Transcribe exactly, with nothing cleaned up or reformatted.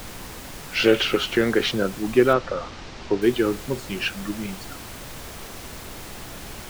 Rzecz rozciąga się na długie lata — powiedział z mocniejszym rumieńcem.